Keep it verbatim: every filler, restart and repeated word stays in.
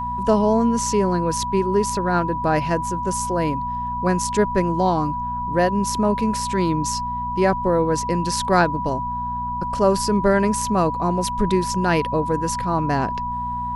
The hole in the ceiling was speedily surrounded by heads of the slain, whence dripping long, red and smoking streams. The uproar was indescribable. A close and burning smoke almost produced night over this combat.